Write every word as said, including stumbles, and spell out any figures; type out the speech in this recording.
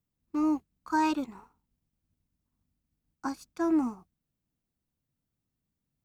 もう帰るの？明日も。